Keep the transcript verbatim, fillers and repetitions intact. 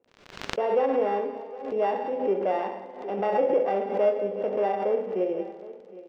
Jajangmyeon, Hiyashi Chuka, and barbecued oysters with chocolate drizzle.